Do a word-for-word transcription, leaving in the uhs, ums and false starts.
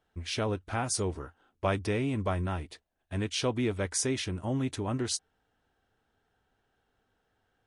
shall it pass over, by day and by night, and it shall be a vexation only to understand.